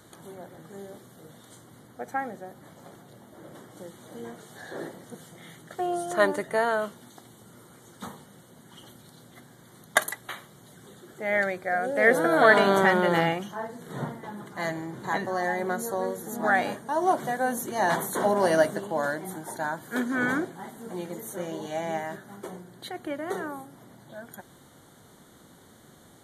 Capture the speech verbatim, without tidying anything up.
We are real fish. What time is it? It's time to go. There we go. There's the chordate tendinae. And papillary muscles. Right. Oh, look, there goes, yeah, it's totally like the cords and stuff. Mm-hmm. And you can see, yeah. Check it out. Okay.